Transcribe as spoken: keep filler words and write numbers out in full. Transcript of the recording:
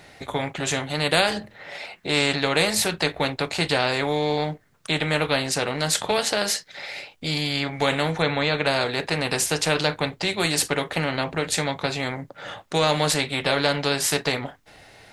Conclusión general, eh, Lorenzo, te cuento que ya debo irme a organizar unas cosas y bueno, fue muy agradable tener esta charla contigo y espero que en una próxima ocasión podamos seguir hablando de este tema.